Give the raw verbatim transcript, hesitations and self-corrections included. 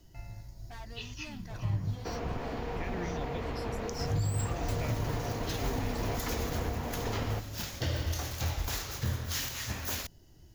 Katarina witnesses this.